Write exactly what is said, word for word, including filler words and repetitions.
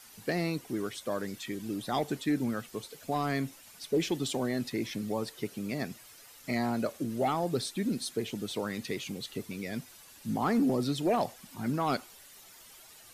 bank. We were starting to lose altitude when we were supposed to climb. Spatial disorientation was kicking in. And while the student's spatial disorientation was kicking in, mine was as well. I'm not